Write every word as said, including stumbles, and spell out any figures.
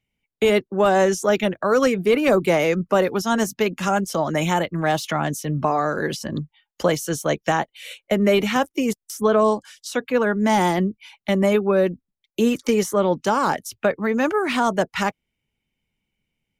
It was like an early video game, but it was on this big console, and they had it in restaurants and bars and places like that. And they'd have these little circular men, and they would eat these little dots. But remember how the pack